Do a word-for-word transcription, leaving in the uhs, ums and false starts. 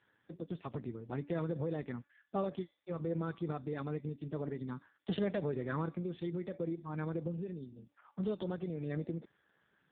প্রচুর সাপোর্টিভ হয়। বাড়িতে আমাদের ভয় লাগে কেন, বাবা কি হবে, মা কি ভাববে, আমাদেরকে নিয়ে চিন্তা করবে কিনা, তো সেটা একটা ভয় থাকে। আমার কিন্তু সেই বইটা করি মানে আমাদের বন্ধুদের নিয়ে নেই, অন্তত তোমাকে নিয়ে নিই আমি, তুমি